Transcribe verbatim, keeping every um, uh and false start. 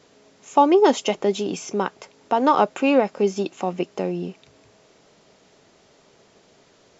forming A strategy is smart but not A prerequisite for victory